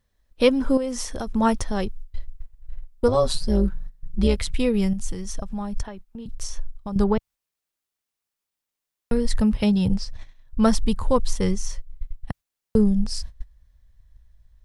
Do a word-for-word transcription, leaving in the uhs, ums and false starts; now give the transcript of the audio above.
Him who is of my type will also the experiences of my type meets on the way. Those companions must be corpses and wounds.